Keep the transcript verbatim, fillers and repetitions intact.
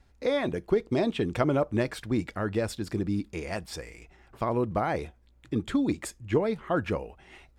And a quick mention, coming up next week, our guest is going to be Eadze, followed by, in two weeks, Joy Harjo.